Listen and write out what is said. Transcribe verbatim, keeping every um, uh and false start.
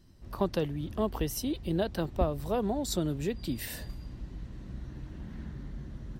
quant à lui imprécis et n'atteint pas vraiment son objectif.